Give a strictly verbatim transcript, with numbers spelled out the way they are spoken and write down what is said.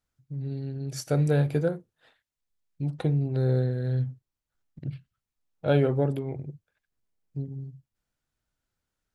مم، استنى كده. ممكن آه، ايوه برضو. مم،